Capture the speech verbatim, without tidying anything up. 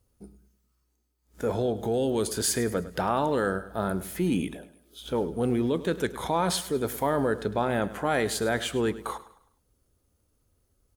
the whole goal was to save a dollar on feed. So when we looked at the cost for the farmer to buy on price, it actually